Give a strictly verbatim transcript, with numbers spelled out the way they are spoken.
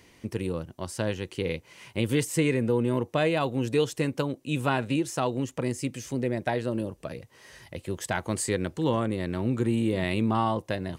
interior, ou seja, que é, em vez de saírem da União Europeia, alguns deles tentam evadir-se a alguns princípios fundamentais da União Europeia. Aquilo que está a acontecer na Polónia, na Hungria, em Malta, na